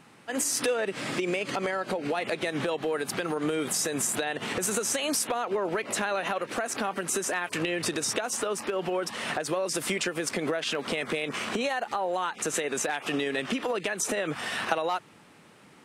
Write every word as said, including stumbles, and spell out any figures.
Once stood the Make America White Again billboard. It's been removed since then. This is the same spot where Rick Tyler held a press conference this afternoon to discuss those billboards as well as the future of his congressional campaign. He had a lot to say this afternoon, and people against him had a lot